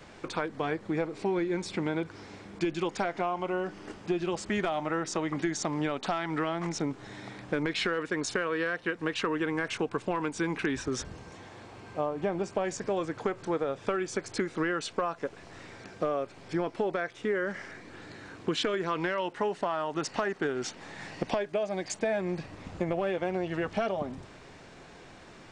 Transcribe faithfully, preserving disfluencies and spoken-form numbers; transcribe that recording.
Type bike. We have it fully instrumented, digital tachometer, digital speedometer, so we can do some, you know, timed runs and, and make sure everything's fairly accurate and make sure we're getting actual performance increases. Uh, again, this bicycle is equipped with a thirty-six tooth rear sprocket. Uh, if you want to pull back here, we'll show you how narrow profile this pipe is. The pipe doesn't extend in the way of any of your pedaling.